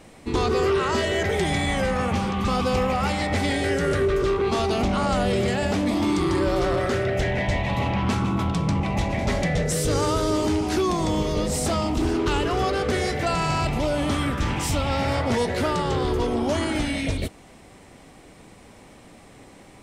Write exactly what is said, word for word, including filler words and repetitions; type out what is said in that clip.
Mother, I am here. Mother, I am here. Mother, I am here. Some cool, some I don't wanna be that way. Some will come away.